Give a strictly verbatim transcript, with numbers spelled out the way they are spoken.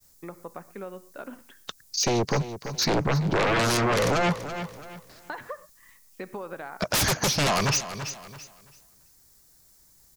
los papás que lo adoptaron. Sí, pues, sí, pues, yo bueno. ¿Se podrá? No, no, no, no, no.